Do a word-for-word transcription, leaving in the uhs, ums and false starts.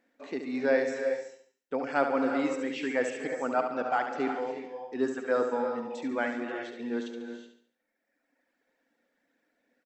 Okay, if you guys don't have one of these, make sure you guys pick one up in the back table. It is available in two languages, English